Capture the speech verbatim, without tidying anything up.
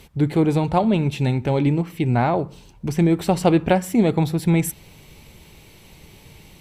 do que horizontalmente, né? Então, ali no final, você meio que só sobe pra cima, é como se fosse uma